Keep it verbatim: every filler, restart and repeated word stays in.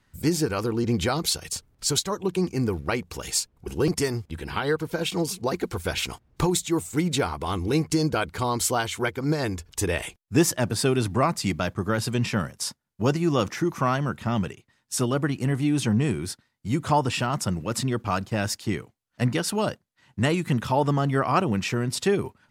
visit other leading job sites. So start looking in the right place. With LinkedIn, you can hire professionals like a professional. Post your free job on linkedin dot com slash recommend today. This episode is brought to you by Progressive Insurance. Whether you love true crime or comedy, celebrity interviews or news, you call the shots on what's in your podcast queue. And guess what? Now you can call them on your auto insurance too